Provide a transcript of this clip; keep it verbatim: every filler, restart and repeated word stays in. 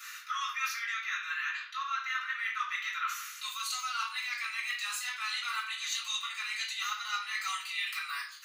तो viewers video के अंदर है, तो आते हैं अपने मेन टॉपिक की तरफ। तो फर्स्ट ऑफ ऑल आपने क्या करना है कि जैसे आप पहली बार एप्लीकेशन को ओपन करेंगे तो यहाँ पर आपने अकाउंट क्रिएट करना है।